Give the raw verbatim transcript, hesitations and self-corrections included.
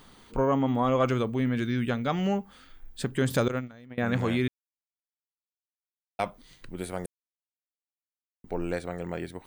πρόγραμμα μου άλλο και το που είμαι και τη δουλειά κάνω, σε ποιο εστιατόριο να είμαι για να έχω γύρει. Πολλές επαγγελματίες που